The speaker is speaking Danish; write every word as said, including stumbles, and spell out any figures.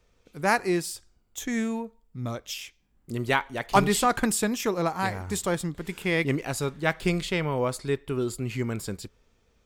That is too much. Jamen, jeg, jeg king... Om det så er consensual eller ej, ja. det står jeg simpelthen, det kan jeg ikke. Jamen, altså, jeg kingshamer jo også lidt, du ved, sådan human centipede.